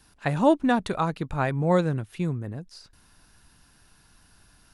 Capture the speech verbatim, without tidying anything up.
I hope not to occupy more than a few minutes.